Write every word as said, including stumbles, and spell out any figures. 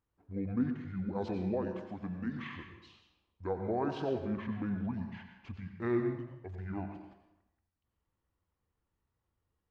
will make you as a light for the nations, that my salvation may reach to the end of the earth.